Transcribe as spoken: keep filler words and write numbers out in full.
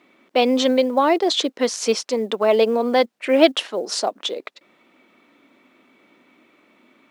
Benjamin, why does she persist in dwelling on that dreadful subject?